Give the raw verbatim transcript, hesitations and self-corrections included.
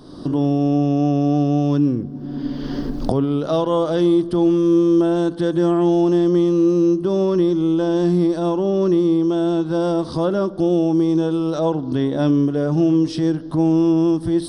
قل أرأيتم ما تدعون من دون الله أروني ماذا خلقوا من الأرض أم لهم شرك في